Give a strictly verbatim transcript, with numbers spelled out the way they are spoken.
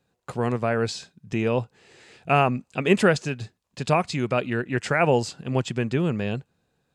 coronavirus deal. Um, I'm interested to talk to you about your, your travels and what you've been doing, man.